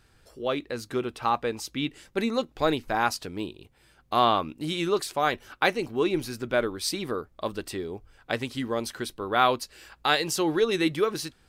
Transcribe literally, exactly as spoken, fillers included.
quite as good a top-end speed, but he looked plenty fast to me. Um, he, he looks fine. I think Williams is the better receiver of the two. I think he runs crisper routes. Uh, and so really they do have a situation